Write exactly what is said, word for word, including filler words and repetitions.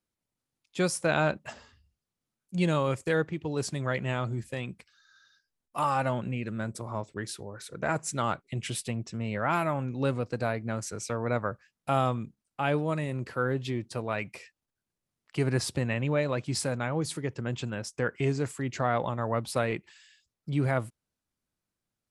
just that, you know, if there are people listening right now who think, oh, I don't need a mental health resource, or that's not interesting to me, or I don't live with the diagnosis or whatever. Um, I want to encourage you to like, give it a spin anyway. Like you said, and I always forget to mention this, there is a free trial on our website. You have